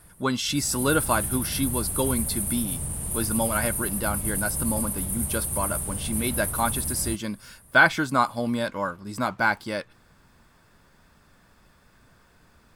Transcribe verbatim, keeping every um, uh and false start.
when she solidified who she was going to be was the moment I have written down here, and that's the moment that you just brought up, when she made that conscious decision. Vasher's not home yet, or he's not back yet.